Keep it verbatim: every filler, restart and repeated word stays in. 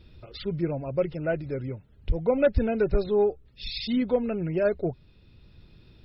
su birom a barkin ladi da riyon. To gwamnatin nan da ta zo shi gwamnan ya yi